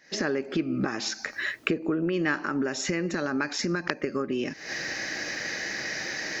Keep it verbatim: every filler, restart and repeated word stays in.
a l'equip basc, que culmina amb l'ascens a la màxima categoria.